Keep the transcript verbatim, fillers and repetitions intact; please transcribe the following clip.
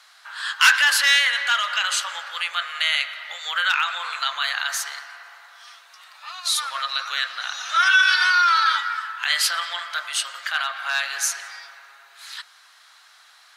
আকাশের তারকার সমপরিমাণ নেক ওমরের আমল নামায় আছে। সুবহানাল্লাহ কইেন না। আয়েশার মনটা ভীষণ খারাপ হয়ে গেছে।